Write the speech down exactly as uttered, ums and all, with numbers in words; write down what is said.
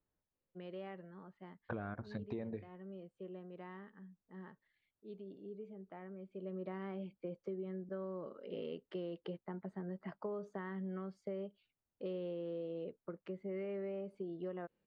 merear, ¿no? O sea, Claro, se ir y entiende. sentarme y decirle, mira, ah, ah, ir y, ir y sentarme y decirle, mira, este, estoy viendo eh, que, que están pasando estas cosas, no sé eh, por qué se debe, si yo la